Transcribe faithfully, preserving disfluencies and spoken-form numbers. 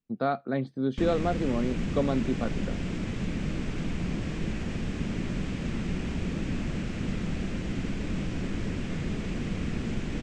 la institució del matrimoni com a antipàtica.